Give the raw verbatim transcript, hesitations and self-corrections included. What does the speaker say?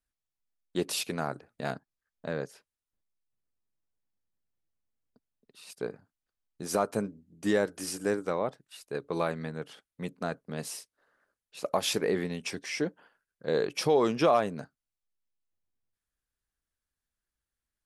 Yetişkin hali yani. Evet. İşte zaten diğer dizileri de var. İşte Bly Manor, Midnight Mass, işte Aşırı Evinin Çöküşü. Ee, çoğu oyuncu aynı.